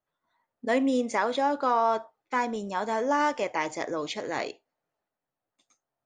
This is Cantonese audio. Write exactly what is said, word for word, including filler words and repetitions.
裡面走咗個塊面有笪瘌嘅大隻佬出嚟